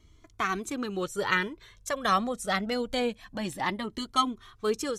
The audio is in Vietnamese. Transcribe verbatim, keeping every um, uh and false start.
tám trên mười một dự án, trong đó một dự án bê o tê, bảy dự án đầu tư công với chiều